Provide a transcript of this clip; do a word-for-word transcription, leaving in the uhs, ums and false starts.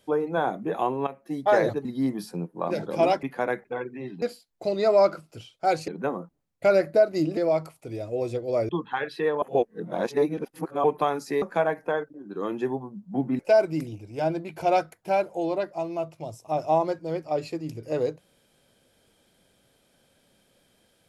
olayı ne abi? Anlattığı hikayede Aynen. bilgiyi bir sınıflandıralım. Karak- bir karakter değildir. Konuya vakıftır. Her şey. Değil mi? Karakter değil de vakıftır yani. Olacak olay. Dur, her şeye vakıf. Her şeye gelir. Potansiyel karakter değildir. Önce bu bu bir karakter değildir. Yani bir karakter olarak anlatmaz. Ahmet, Mehmet, Ayşe değildir. Evet.